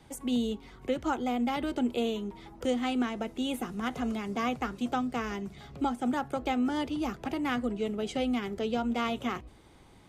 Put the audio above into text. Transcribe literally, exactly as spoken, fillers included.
เอส บี หรือพอร์ตแลนด์ได้ด้วยตนเองเพื่อให้ MindBuddy สามารถทำงานได้ตามที่ต้องการเหมาะสำหรับโปรแกรมเมอร์ที่อยากพัฒนาหุ่นยนต์ไว้ช่วยงานก็ย่อมได้ค่ะ